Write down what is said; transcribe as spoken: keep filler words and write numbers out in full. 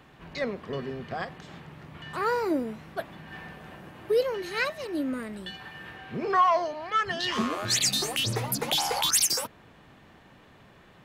including tax. Oh, but we don't have any money. No money!